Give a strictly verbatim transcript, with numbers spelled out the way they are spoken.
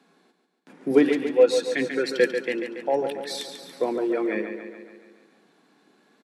Willie was interested in politics from a young age.